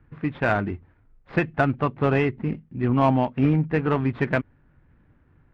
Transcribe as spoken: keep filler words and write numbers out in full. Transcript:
ufficiali, settantotto reti di un uomo integro, vicecampione